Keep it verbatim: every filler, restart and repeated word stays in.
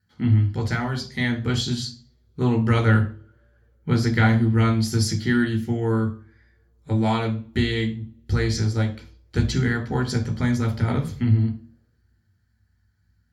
hmm Bill Towers, and Bush's little brother was the guy who runs the security for a lot of big places, like the two airports that the planes left out of. hmm